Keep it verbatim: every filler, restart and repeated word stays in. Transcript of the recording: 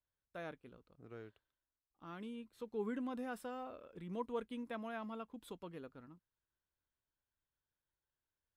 तयार केलं होतं. राईट. आणि सो कोविडमध्ये असा रिमोट वर्किंग, त्यामुळे आम्हाला खूप सोपं गेलं करणं.